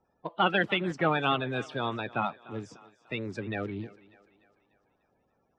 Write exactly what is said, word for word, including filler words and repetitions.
other things going on in this film I thought was things of note.